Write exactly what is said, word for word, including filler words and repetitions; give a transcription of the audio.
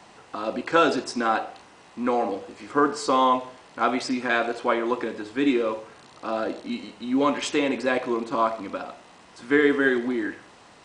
uh, because it's not normal. If you've heard the song, obviously you have, that's why you're looking at this video, uh, you, you understand exactly what I'm talking about. It's very, very weird.